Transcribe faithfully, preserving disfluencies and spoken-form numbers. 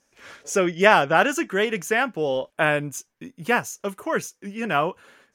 So yeah, that is a great example. And yes, of course, you know,